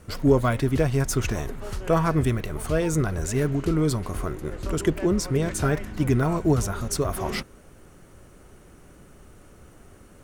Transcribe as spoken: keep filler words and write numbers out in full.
Spurweite wiederherzustellen. Da haben wir mit dem Fräsen eine sehr gute Lösung gefunden. Das gibt uns mehr Zeit, die genaue Ursache zu erforschen.